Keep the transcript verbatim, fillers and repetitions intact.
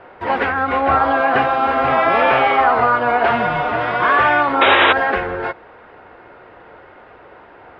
'Cause I'm a wanderer, yeah, a wanderer. I roam around.